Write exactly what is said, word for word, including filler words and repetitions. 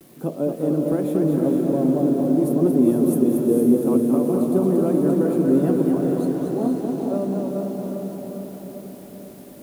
An impression of well, one of, at least one of the amps that uh, you talked about. Why don't you tell me about your impression of the amplifiers? Well, um,